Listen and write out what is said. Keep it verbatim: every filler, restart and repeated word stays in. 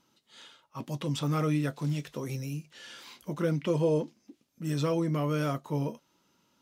a potom sa narodiť ako niekto iný. Okrem toho je zaujímavé, ako